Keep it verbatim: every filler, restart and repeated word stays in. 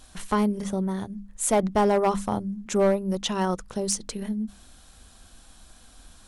"A fine little man," said Bellerophon, drawing the child closer to him.